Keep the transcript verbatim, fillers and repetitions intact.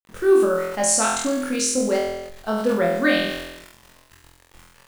Prover has sought to increase the width of the red ring.